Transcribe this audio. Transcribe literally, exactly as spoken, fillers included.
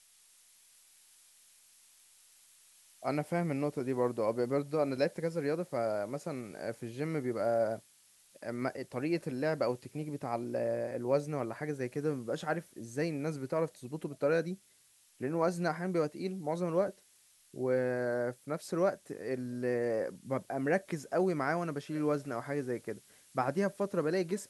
انا فاهم النقطه دي برضو. اه برضو انا لعبت كذا رياضه، فمثلا في الجيم بيبقى أما- طريقه اللعب او التكنيك بتاع ال- الوزن ولا حاجه زي كده، مبقاش عارف ازاي الناس بتعرف تظبطه بالطريقه دي، لان الوزن احيانا بيبقى تقيل معظم الوقت، وفي نفس الوقت ال... ببقى مركز قوي معاه وانا بشيل الوزن او حاجه زي كده، بعديها بفتره بلاقي جسمي